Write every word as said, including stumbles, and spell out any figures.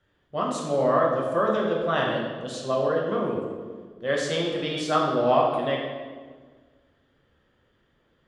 Once more, the further the planet, the slower it moved. There seemed to be some law connect